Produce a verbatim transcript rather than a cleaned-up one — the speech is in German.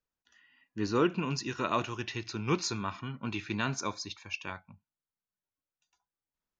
Wir sollten uns ihre Autorität zunutze machen und die Finanzaufsicht verstärken.